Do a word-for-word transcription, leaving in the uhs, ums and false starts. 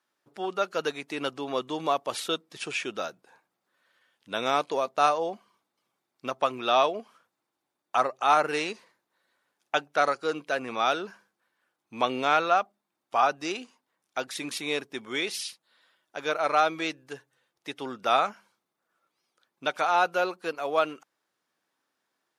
Puda kadagiti na dumaduma apaset ti sosyudad. Nangato a tao, napanglaw, ar-are, agtaraken ti animal, mangalap, padi, agsingsingir ti buwis, agar aramid ti tulda, nakaadal ken awan